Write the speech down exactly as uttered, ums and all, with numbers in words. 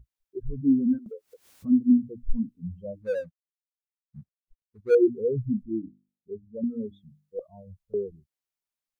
It will be remembered that the fundamental point in Javert pervade all Hebrews, those generations for our authority.